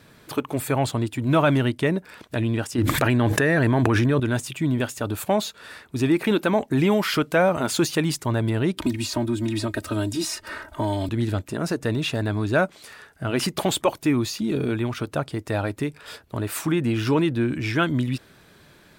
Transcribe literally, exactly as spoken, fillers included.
de conférence en études nord-américaines à l'Université de Paris-Nanterre et membre junior de l'Institut universitaire de France. Vous avez écrit notamment Léon Chautard, un socialiste en Amérique, mille huit cent douze à mille huit cent quatre-vingt-dix, en deux mille vingt et un, cette année, chez Anamosa. Un récit transporté aussi, euh, Léon Chautard qui a été arrêté dans les foulées des journées de juin mille huit cent